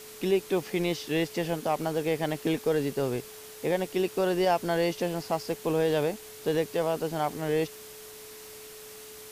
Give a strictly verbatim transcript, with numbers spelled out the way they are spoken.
Click to finish registration, তো আপনাদেরকে এখানে ক্লিক করে দিতে হবে। এখানে ক্লিক করে দিয়ে আপনার রেজিস্ট্রেশন সাকসেসফুল হয়ে যাবে। তো দেখতে পাচ্ছেন আপনার রেজিস্ট